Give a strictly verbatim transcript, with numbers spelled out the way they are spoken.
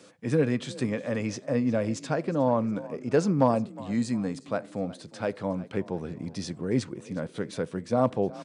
Isn't it interesting? And he's, and, you know, he's taken on, he doesn't mind using these platforms to take on people that he disagrees with. You know, for, so for example,